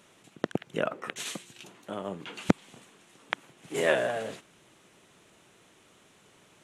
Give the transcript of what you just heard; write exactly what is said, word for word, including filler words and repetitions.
Yuck. Um, yeah.